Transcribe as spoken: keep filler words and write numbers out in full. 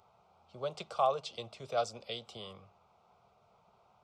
He went to college in two thousand eighteen.